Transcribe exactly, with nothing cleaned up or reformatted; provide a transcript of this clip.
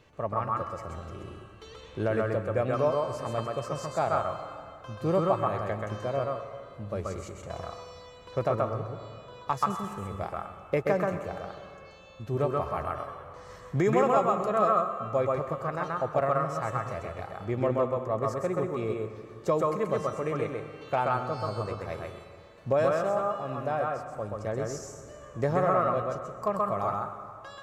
प्रमाणगत संधि ललित व्यंग सामाजिक संस्कार दूरपाहण एकांकिकार वैशिष्ट्य श्रोता बंधु आसंतु शुणिबा एकांकिका दूरपाहण विमल बाबूंकर बैठकखाना अपराह्न साढ़े चारिटा विमल बाबू प्रवेश कर गोटे चौकी बस पड़े क्लांत भाव देखाई बयस अंदाज पैंतालीस देहर रंग चिक्कण कला